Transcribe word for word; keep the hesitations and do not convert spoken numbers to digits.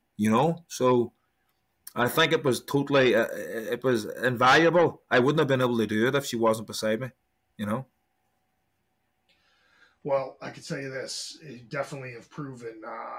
you know. So I think it was totally, uh, it was invaluable. I wouldn't have been able to do it if she wasn't beside me, you know. Well, I can tell you this, it definitely have proven uh,